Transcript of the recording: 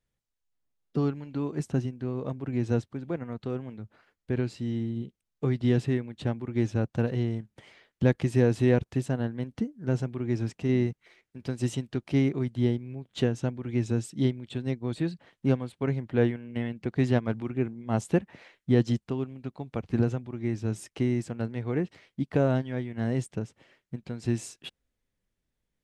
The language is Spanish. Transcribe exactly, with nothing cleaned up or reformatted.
Todo el mundo está haciendo hamburguesas, pues bueno, no todo el mundo, pero sí hoy día se ve mucha hamburguesa, tra- eh, la que se hace artesanalmente, las hamburguesas que, entonces siento que hoy día hay muchas hamburguesas y hay muchos negocios, digamos, por ejemplo, hay un evento que se llama el Burger Master y allí todo el mundo comparte las hamburguesas que son las mejores y cada año hay una de estas, entonces